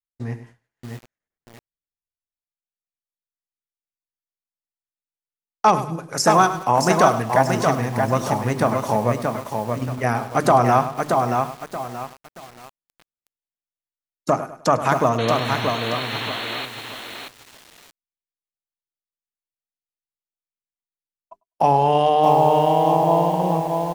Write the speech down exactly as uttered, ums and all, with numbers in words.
ใช่ไหมอ้าวแสดงว่าอ๋อไม่จอดเหมือนกันไม่จอดเหมือนกันว่าขอไม่จอดขอไม่จอดขอแบบปริญญาเอาจอดแล้วเอาจอดแล้วเอาจอดแล้วจอดจอดพักหรอหรือว่าพักหรอหรือว่าอ๋อ